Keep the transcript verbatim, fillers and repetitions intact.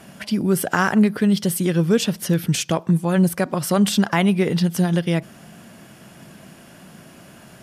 Die U S A angekündigt, dass sie ihre Wirtschaftshilfen stoppen wollen. Es gab auch sonst schon einige internationale Reaktionen.